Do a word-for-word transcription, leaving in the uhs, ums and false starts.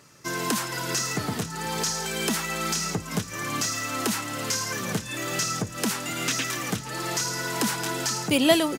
పిల్లలు